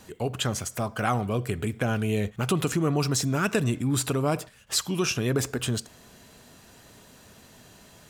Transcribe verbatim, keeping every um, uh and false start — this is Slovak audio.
Občan sa stal kráľom Veľkej Británie. Na tomto filme môžeme si nádherne ilustrovať skutočné nebezpečenstvo